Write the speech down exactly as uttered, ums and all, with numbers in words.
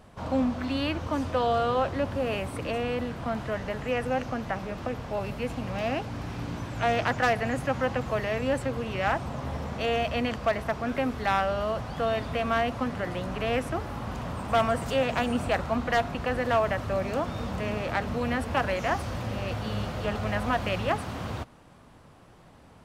cumplir con todo lo que es el control del riesgo del contagio por COVID diecinueve eh, a través de nuestro protocolo de bioseguridad, eh, en el cual está contemplado todo el tema de control de ingreso. Vamos eh, a iniciar con prácticas de laboratorio de algunas carreras eh, y, y algunas materias.